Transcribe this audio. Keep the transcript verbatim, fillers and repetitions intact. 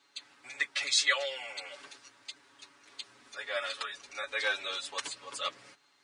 Nication. That guy knows what he's, that guy knows what's what's up.